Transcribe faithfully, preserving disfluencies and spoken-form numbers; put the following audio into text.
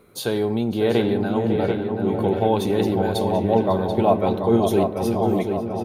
see ju mingi eriline number, kui kolhoosi esimees oma Molgaga küla pealt koju sõitis ja hommik